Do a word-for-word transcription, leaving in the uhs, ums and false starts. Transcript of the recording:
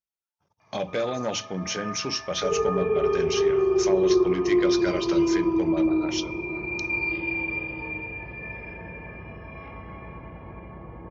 Apel·len als consensos passats com a advertència, fan les polítiques que ara estan fent com a amenaça.